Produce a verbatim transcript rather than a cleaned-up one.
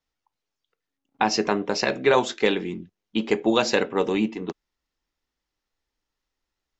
a setanta-set graus Kelvin i que puga ser produït industrialment.